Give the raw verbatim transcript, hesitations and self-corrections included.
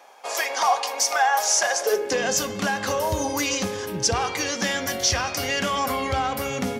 Hawking's math says that there's a black hole we darker than the chocolate on a Robert